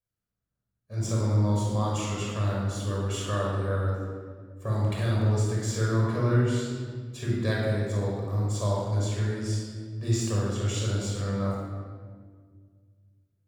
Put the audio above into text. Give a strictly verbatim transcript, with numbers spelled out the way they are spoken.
and some of the most monstrous crimes to ever scar the earth, from cannibalistic serial killers to decades-old unsolved mysteries. These stories are sinister enough